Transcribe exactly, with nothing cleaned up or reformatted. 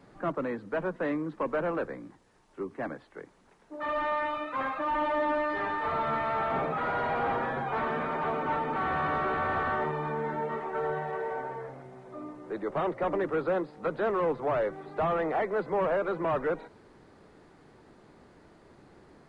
Company's better things for better living through chemistry. The DuPont Company presents The General's Wife, starring Agnes Moorehead as Margaret.